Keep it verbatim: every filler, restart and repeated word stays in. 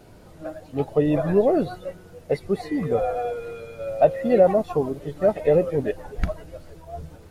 Me croyez-vous heureuse ? Est-ce possible ? Appuyez la main sur votre cœur et répondez.